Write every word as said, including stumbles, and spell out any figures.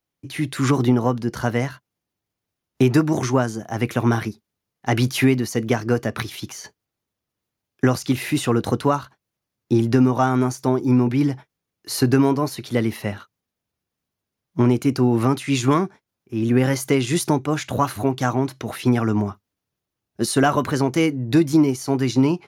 vêtues toujours d'une robe de travers, et deux bourgeoises avec leur mari, habitués de cette gargote à prix fixe. Lorsqu'il fut sur le trottoir, il demeura un instant immobile, se demandant ce qu'il allait faire. On était au vingt-huit juin, et il lui restait juste en poche trois francs quarante pour finir le mois. Cela représentait deux dîners sans déjeuner